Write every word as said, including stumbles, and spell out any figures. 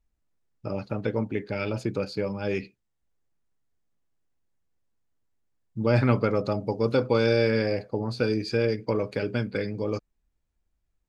Está bastante complicada la situación ahí. Bueno, pero tampoco te puedes, ¿cómo se dice coloquialmente? Engolo-